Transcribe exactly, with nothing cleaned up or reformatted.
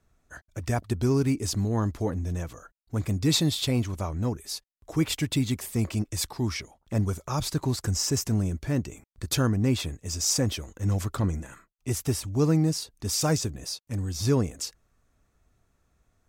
Adaptability is more important than ever. When conditions change without notice, quick strategic thinking is crucial. And with obstacles consistently impending, determination is essential in overcoming them. It's this willingness, decisiveness, and resilience